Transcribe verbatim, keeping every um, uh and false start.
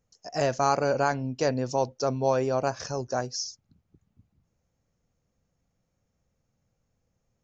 ef ar yr angen i fod â mwy o'r uchelgais.